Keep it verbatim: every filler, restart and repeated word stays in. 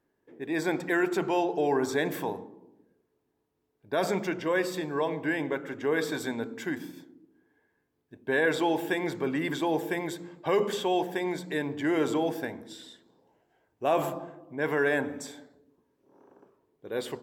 It isn't irritable or resentful. It doesn't rejoice in wrongdoing, but rejoices in the truth. It bears all things, believes all things, hopes all things, endures all things. Love never ends. But as for